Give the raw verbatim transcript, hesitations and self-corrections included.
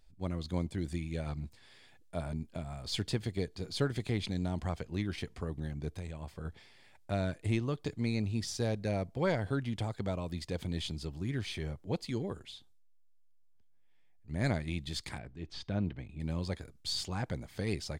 when I was going through the um, uh, uh, certificate certification in nonprofit leadership program that they offer. Uh, he looked at me and he said, uh, boy, I heard you talk about all these definitions of leadership. What's yours? Man, I, he just kind of, it stunned me, you know, it was like a slap in the face. Like,